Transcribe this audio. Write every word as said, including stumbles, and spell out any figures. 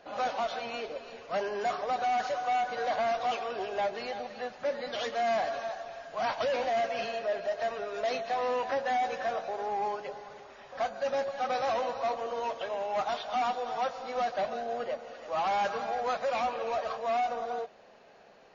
الحصيد والنخل باسقات لها طلع نضيد رزقا للعباد وأحيينا به بلدة ميتا كذلك الخروج كذبت قبلهم قوم نوح وأصحاب الرس وثمود وعاد وفرعون وإخوانه